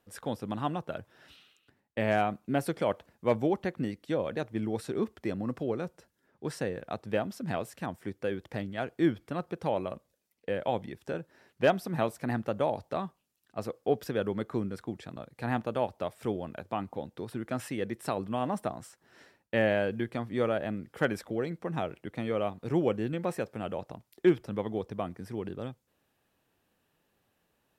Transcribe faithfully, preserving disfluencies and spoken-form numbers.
är så konstigt att man hamnat där. Eh, men såklart, vad vår teknik gör, det är att vi låser upp det monopolet och säger att vem som helst kan flytta ut pengar utan att betala eh, avgifter. Vem som helst kan hämta data, alltså observera då med kundens godkännande, kan hämta data från ett bankkonto så du kan se ditt saldo någon annanstans. Eh, du kan göra en credit scoring på den här, du kan göra rådgivning baserat på den här datan utan att behöva gå till bankens rådgivare.